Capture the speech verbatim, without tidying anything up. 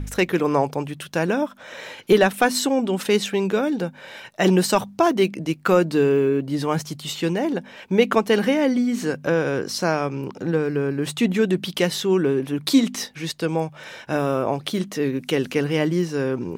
extrait que l'on a entendu tout à l'heure. Et la façon dont Faith Ringgold, elle ne sort pas des, des codes, euh, disons, institutionnels, mais quand elle réalise euh, sa, le, le, le studio de Picasso, le, le kilt, justement, euh, en kilt qu'elle, qu'elle réalise euh,